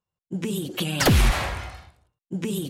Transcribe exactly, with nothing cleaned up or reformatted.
B K B